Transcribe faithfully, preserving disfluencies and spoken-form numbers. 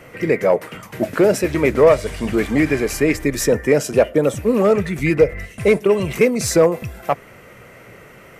Que legal. O câncer de uma idosa que em dois mil e dezesseis teve sentença de apenas um ano de vida entrou em remissão